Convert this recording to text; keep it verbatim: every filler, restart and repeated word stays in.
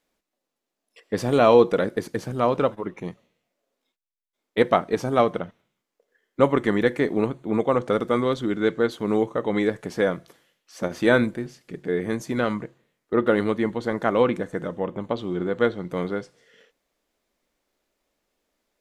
Esa es la otra, es- esa es la otra porque, epa, esa es la otra. No, porque mira que uno, uno cuando está tratando de subir de peso, uno busca comidas que sean saciantes, que te dejen sin hambre, pero que al mismo tiempo sean calóricas, que te aporten para subir de peso. Entonces,